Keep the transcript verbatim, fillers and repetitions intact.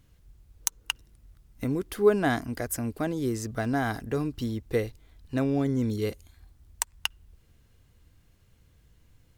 Mmutuo na nkatsenkwan yɛ edziban a dɔm pii pɛ na wɔnyim yɛ.